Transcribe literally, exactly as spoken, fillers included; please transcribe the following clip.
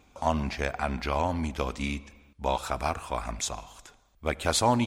آنچه انجام می‌دادید با خبر خواهم ساخت. و کسانی